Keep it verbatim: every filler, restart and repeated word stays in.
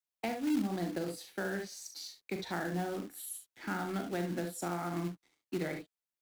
every moment, those first guitar notes come when the song, either I